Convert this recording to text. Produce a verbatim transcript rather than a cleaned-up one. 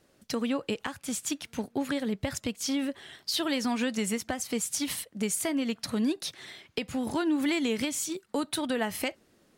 et artistiques pour ouvrir les perspectives sur les enjeux des espaces festifs, des scènes électroniques et pour renouveler les récits autour de la fête.